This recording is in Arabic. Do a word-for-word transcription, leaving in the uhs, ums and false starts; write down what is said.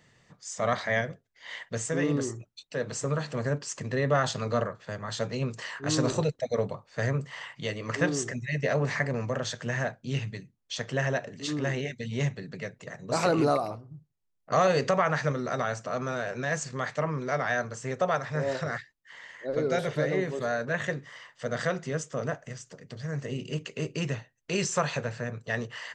الصراحة يعني. بس انا ايه بس امم. بس انا رحت مكتبة اسكندرية بقى عشان اجرب، فاهم؟ عشان ايه؟ عشان اخد امم. التجربة، فاهم؟ يعني مكتبة امم. اسكندرية دي اول حاجة من بره شكلها يهبل، شكلها لا شكلها امم. يهبل يهبل بجد يعني. بص احلى من ايه، القلعه. اه طبعا احلى من القلعة يا اسطى. انا أنا اسف مع احترام من القلعة يعني، بس هي طبعا احلى من اه. القلعة. ايوه، فبتاع ده شكلها جامد فايه فشخ. فداخل، فدخلت يا اسطى، لا يا اسطى انت بتاع انت ايه ايه ايه, إيه ده؟ ايه الصرح ده؟ فاهم يعني؟